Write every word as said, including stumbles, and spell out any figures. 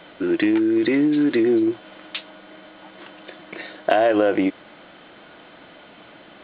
Ooh doo doo doo. I love you.